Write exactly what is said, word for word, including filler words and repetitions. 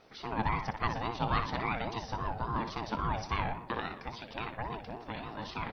Sure, that's a presidential election, or just some bullshit to always fair. Because you can't really complain unless you're